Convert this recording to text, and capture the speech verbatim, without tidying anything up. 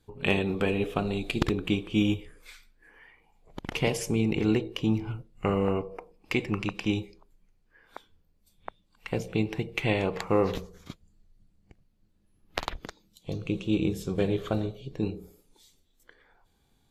And very funny kitten Kiki. Casmin is licking her kitten Kiki. Casmin take care of her. And Kiki is a very funny kitten.